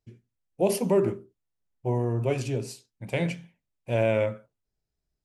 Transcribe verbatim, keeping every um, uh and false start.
o subúrbio por dois dias, entende? É,